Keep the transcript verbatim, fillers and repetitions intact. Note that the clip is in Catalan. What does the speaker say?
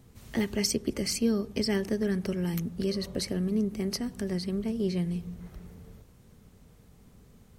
La precipitació és alta durant tot l'any i és especialment intensa al desembre i gener.